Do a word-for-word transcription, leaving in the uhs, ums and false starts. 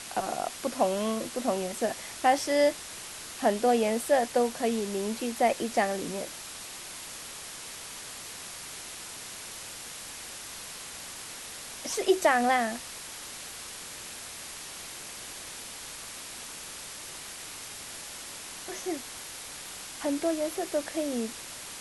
呃不同不同颜色，它是很多颜色都可以凝聚在一张里面。是一张啦。不是，很多颜色都可以